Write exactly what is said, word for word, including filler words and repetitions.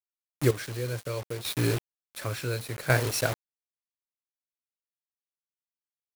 有时间的时候会去尝试的去看一下。